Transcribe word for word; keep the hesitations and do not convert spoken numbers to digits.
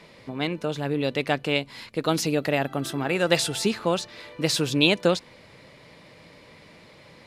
momentos, la biblioteca que, que consiguió crear con su marido, de sus hijos, de sus nietos.